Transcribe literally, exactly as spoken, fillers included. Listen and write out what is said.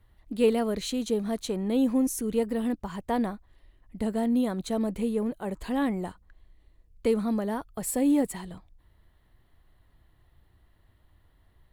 गेल्या वर्षी जेव्हा चेन्नईहून सूर्यग्रहण पाहताना ढगांनी आमच्यामध्ये येऊन अडथळा आणला तेव्हा मला असह्य झालं.